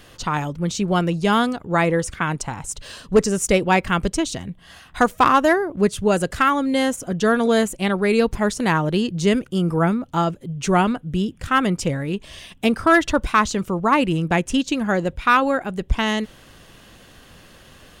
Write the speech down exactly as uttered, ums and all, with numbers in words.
child when she won the Young Writers Contest, which is a statewide competition. Her father, which was a columnist, a journalist, and a radio personality, Jim Ingram of Drum Beat Commentary, encouraged her passion for writing by teaching her the power of the pen.